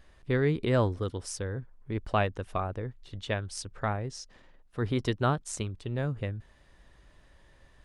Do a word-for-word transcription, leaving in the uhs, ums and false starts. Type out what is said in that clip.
"Very ill, little sir," replied the father, to Jem's surprise, for he did not seem to know him.